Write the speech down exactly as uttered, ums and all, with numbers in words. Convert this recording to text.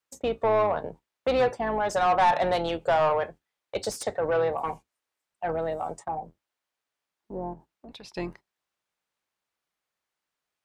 people and video cameras and all that, and then you go, and it just took a really long, a really long time. Yeah. Interesting.